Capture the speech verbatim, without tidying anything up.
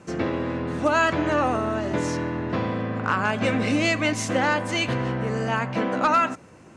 What noise? I am hearing static. You're like an art.